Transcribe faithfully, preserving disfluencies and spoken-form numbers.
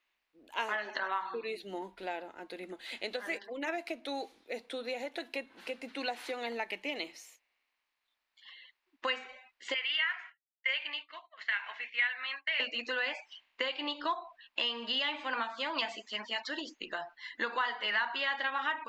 A, Para el a trabajo. turismo, claro, a turismo. Entonces, Claro. una vez que tú estudias esto, ¿qué, qué titulación es la que tienes? Pues sería técnico, o sea, oficialmente el título es técnico en guía, información y asistencia turística, lo cual te da pie a trabajar